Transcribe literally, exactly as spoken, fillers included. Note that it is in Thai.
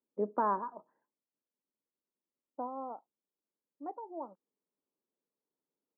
หรือเปล่าก็ไม่ต้องห่วง